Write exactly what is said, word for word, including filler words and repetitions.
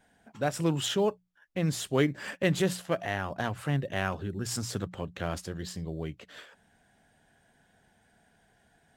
That's a little short and sweet. And just for Al, our friend Al, who listens to the podcast every single week,